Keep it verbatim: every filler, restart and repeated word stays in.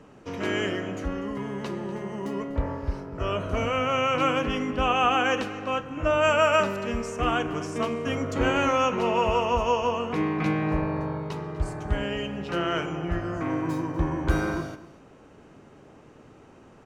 Came true. The hurting died, but left inside was something terrible, strange and new.